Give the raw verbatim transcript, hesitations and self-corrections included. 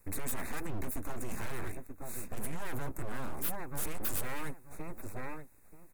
In case you're having difficulty hiring, if you have open house, keep sorry, keep sorry.